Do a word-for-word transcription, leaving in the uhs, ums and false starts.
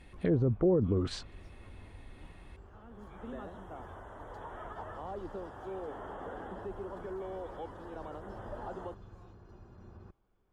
Here's a board loose.